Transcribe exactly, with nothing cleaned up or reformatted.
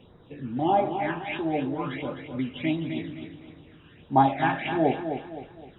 that my actual worship be changing. My actual